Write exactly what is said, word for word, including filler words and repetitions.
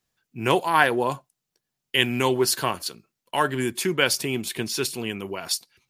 no Iowa, and no Wisconsin. Arguably the two best teams consistently in the West.